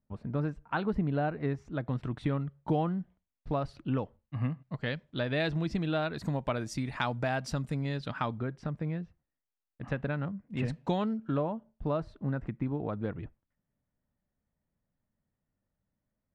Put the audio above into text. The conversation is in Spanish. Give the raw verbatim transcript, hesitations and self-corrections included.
Entonces, algo similar es la construcción con plus lo. Uh-huh. Ok. La idea es muy similar. Es como para decir how bad something is o how good something is, etcétera, ¿no? Y sí. es con lo plus un adjetivo o adverbio.